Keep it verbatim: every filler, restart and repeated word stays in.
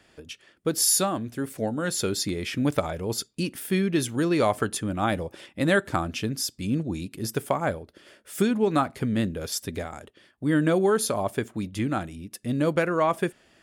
But some, through former association with idols, eat food as really offered to an idol, and their conscience, being weak, is defiled. Food will not commend us to God. We are no worse off if we do not eat, and no better off if